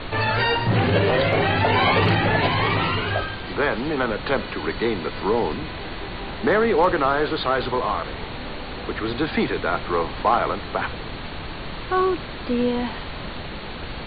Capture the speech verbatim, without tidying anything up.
Then, in an attempt to regain the throne, Mary organized a sizable army, which was defeated after a violent battle. Oh, dear.